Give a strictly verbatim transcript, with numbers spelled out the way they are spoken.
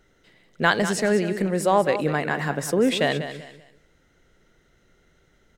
Not necessarily that you can resolve it. You might not have a solution.